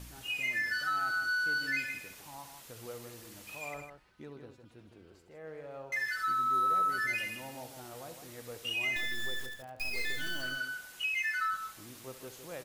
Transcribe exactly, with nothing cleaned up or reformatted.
not showing the back, kidneys, you can talk to whoever is in the car, you can listen to, to the stereo, you can do whatever, you can have a normal kind of life in here, but if you want it to be wicked fast and wicked healing, when you flip the switch,